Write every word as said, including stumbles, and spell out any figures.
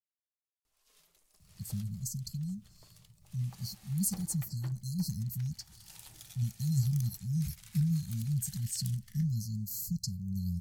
Die Folge ist drin. Und ich muss Sie dazu fragen, ehrliche Antwort, wir alle haben doch auch immer in manchen Situationen immer so ein Futtermehl